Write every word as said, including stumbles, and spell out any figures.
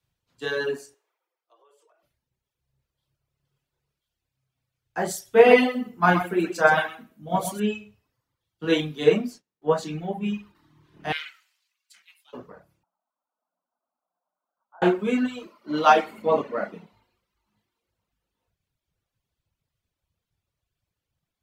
Just I spend my free time mostly playing games, watching movies, and photography. I really like photography.